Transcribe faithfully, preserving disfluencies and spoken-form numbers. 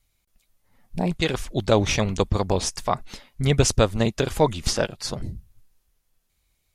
"Najpierw udał się do probostwa, nie bez pewnej trwogi w sercu."